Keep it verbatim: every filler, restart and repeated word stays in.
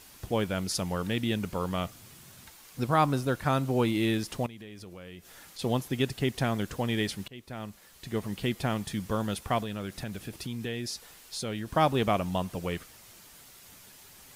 deploy them somewhere, maybe into Burma. The problem is their convoy is twenty days away. So once they get to Cape Town, they're twenty days from Cape Town. To go from Cape Town to Burma is probably another ten to fifteen days. So you're probably about a month away.